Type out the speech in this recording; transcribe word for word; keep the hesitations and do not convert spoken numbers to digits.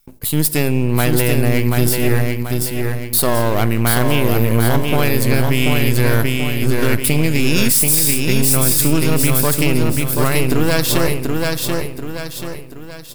Houston might lay an egg this year. This year. So I mean, Miami. So, I mean, at one point is gonna be either either the king of the East, king of the East, you know, and two is gonna be fucking running through that shit, through that shit, through that shit, through that shit.